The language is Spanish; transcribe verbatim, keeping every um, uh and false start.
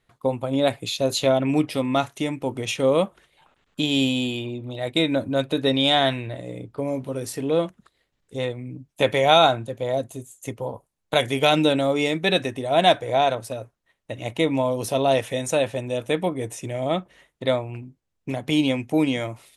compañeras que ya llevan mucho más tiempo que yo y mira que no, no te tenían, eh, ¿cómo por decirlo? Em, te pegaban, te pegaban, te- tipo, practicando no bien, pero te tiraban a pegar, o sea, tenías que mo- usar la defensa, defenderte, porque si no, era un- una piña, un puño.